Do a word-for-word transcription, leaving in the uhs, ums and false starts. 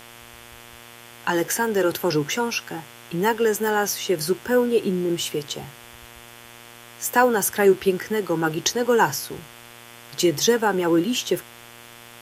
Aleksander otworzył książkę i nagle znalazł się w zupełnie innym świecie. Stał na skraju pięknego, magicznego lasu, gdzie drzewa miały liście,